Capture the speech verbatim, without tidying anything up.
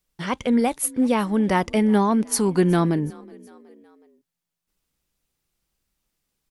hat im letzten Jahrhundert enorm zugenommen.